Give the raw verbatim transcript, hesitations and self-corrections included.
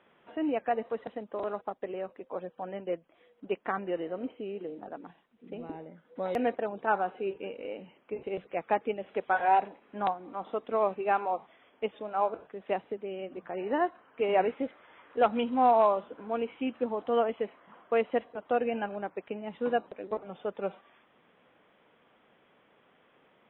y acá después se hacen todos los papeleos que corresponden de, de cambio de domicilio y nada más. ¿Sí? Vale. Bueno. Yo me preguntaba si, eh, que si es que acá tienes que pagar. No, nosotros, digamos, es una obra que se hace de, de caridad, que a veces los mismos municipios o todo a veces puede ser que otorguen alguna pequeña ayuda, pero igual nosotros